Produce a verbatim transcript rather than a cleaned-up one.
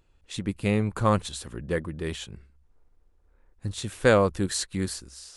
She became conscious of her degradation, and she fell to excuses.